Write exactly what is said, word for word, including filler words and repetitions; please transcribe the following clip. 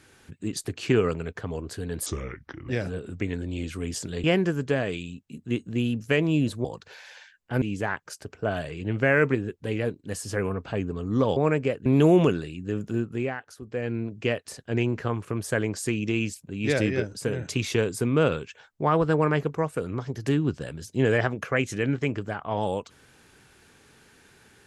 It's The Cure I'm going to come on to in a second. Yeah. That have been in the news recently. At the end of the day, the, the venues want and these acts to play, and invariably they don't necessarily want to pay them a lot. Want to get normally the, the the acts would then get an income from selling C Ds. They used yeah, to yeah, certain yeah. T-shirts and merch. Why would they want to make a profit? And nothing to do with them. It's, you know, they haven't created anything of that art.